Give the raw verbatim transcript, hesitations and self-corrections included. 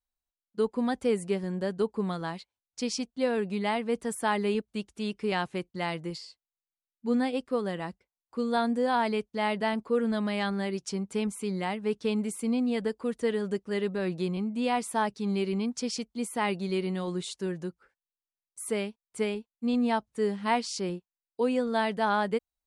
Dokuma tezgahında dokumalar, çeşitli örgüler ve tasarlayıp diktiği kıyafetlerdir. Buna ek olarak, kullandığı aletlerden korunamayanlar için temsiller ve kendisinin ya da kurtarıldıkları bölgenin diğer sakinlerinin çeşitli sergilerini oluşturduk. S T'nin yaptığı her şey, o yıllarda adet